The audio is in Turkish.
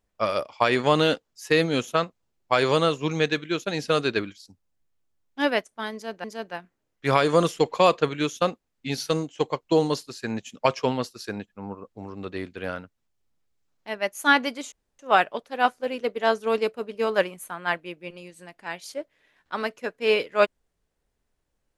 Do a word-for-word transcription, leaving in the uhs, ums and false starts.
A- Hayvanı sevmiyorsan, hayvana zulmedebiliyorsan insana da edebilirsin. Evet, bence de. Bence de. Bir hayvanı sokağa atabiliyorsan insanın sokakta olması da senin için, aç olması da senin için umur- umurunda değildir yani. Evet, sadece şu şu var. O taraflarıyla biraz rol yapabiliyorlar insanlar birbirine yüzüne karşı. Ama köpeği rol